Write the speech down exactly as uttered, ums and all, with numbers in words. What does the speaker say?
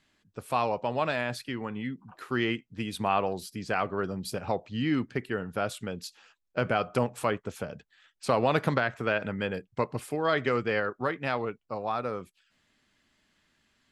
the follow-up, I want to ask you, when you create these models, these algorithms that help you pick your investments, about don't fight the Fed. So I want to come back to that in a minute. But before I go there, right now, with a lot of